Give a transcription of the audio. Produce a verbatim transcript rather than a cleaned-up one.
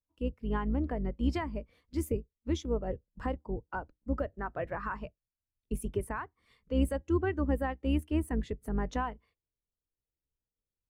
के क्रियान्वयन का नतीजा है जिसे विश्व भर को अब भुगतना पड़ रहा है। इसी के साथ तेईस अक्टूबर दो हज़ार तेईस के संक्षिप्त समाचार